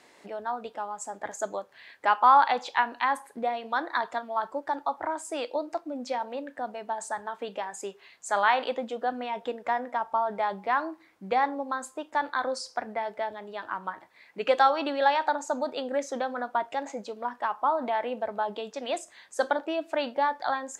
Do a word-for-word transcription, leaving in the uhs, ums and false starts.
di kawasan tersebut. Kapal H M S Diamond akan melakukan operasi untuk menjamin kebebasan navigasi. Selain itu juga meyakinkan kapal dagang dan memastikan arus perdagangan yang aman. Diketahui di wilayah tersebut Inggris sudah menempatkan sejumlah kapal dari berbagai jenis seperti frigat, Landscape